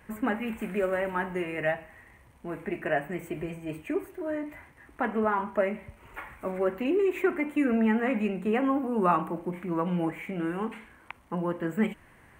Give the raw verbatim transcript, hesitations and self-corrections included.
Смотрите, белая Мадейра вот прекрасно себя здесь чувствует под лампой. Вот, и еще какие у меня новинки. Я новую лампу купила, мощную. Вот, значит,